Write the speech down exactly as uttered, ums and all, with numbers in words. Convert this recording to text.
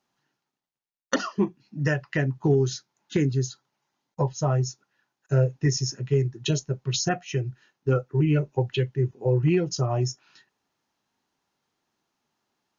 that can cause changes of size. Uh, this is again just the perception. The real objective or real size